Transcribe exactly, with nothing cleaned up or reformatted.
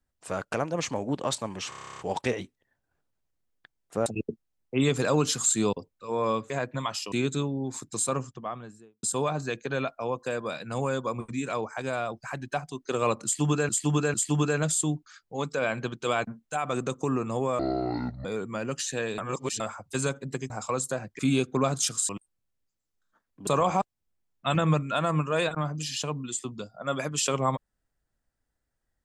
فالكلام ده مش موجود اصلا، مش واقعي. هي في الاول شخصيات، هو في هتنام على شخصيته وفي التصرف تبقى عامله ازاي، بس هو واحد زي كده لا، هو كيبقى ان هو يبقى مدير او حاجه او حد تحته كده غلط. اسلوبه ده اسلوبه ده اسلوبه ده نفسه. هو انت انت بتبقى تعبك ده كله ان هو ما قالكش ما قالكش هحفزك انت كده خلاص، ده في كل واحد شخص. بالظبط. بصراحه انا من انا من رايي انا ما بحبش اشتغل بالاسلوب ده، انا بحب اشتغل